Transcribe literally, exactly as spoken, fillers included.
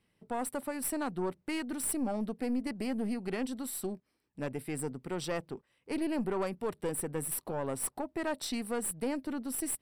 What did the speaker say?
A proposta foi o senador Pedro Simon, do P M D B do Rio Grande do Sul. Na defesa do projeto, ele lembrou a importância das escolas cooperativas dentro do sistema